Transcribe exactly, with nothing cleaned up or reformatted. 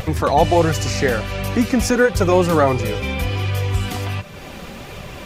for all boaters to share. Be considerate to those around you.